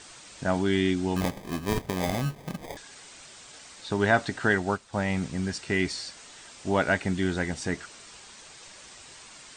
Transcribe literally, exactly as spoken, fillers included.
Now we will work along. So we have to create a work plane. In this case, what I can do is I can say